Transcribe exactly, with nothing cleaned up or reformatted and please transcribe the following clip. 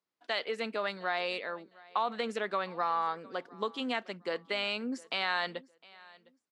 that isn't going right or all the things that are going wrong, like looking at the good things and